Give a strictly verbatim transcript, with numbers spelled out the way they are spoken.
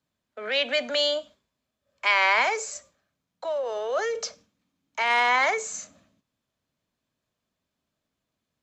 Read with me. As cold as